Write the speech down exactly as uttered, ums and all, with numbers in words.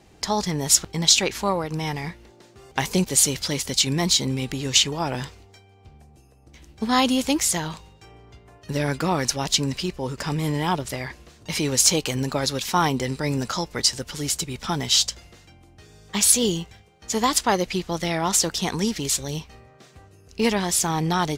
told him this in a straightforward manner. "I think the safe place that you mentioned may be Yoshiwara." "Why do you think so?" "There are guards watching the people who come in and out of there. If he was taken, the guards would find and bring the culprit to the police to be punished." "I see. So that's why the people there also can't leave easily." Iroha-san nodded